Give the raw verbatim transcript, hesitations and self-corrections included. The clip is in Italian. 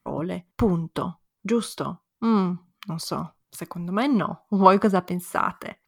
parole. Punto. Giusto? Mm, non so. Secondo me no. Voi cosa pensate?